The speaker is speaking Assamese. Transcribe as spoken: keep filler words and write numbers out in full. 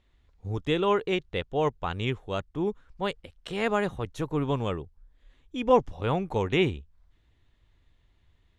হোটেলৰ এই টেপৰ পানীৰ সোৱাদটো মই একেবাৰে সহ্য কৰিব নোৱাৰোঁ, ই বৰ ভয়ংকৰ দেই।